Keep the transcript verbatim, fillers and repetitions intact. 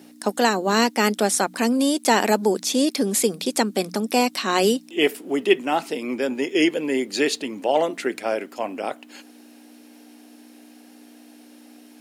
เขากล่าวว่าการตรวจสอบครั้งนี้จะระบุชี้ถึงสิ่งที่จำเป็นต้องแก้ไข If we did nothing, then the, even the existing voluntary code of conduct